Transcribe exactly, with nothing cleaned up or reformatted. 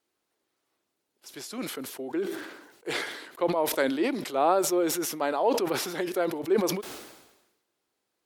Was bist du denn für ein Vogel? Komm auf dein Leben klar, so, es ist mein Auto, was ist eigentlich dein Problem? Was muss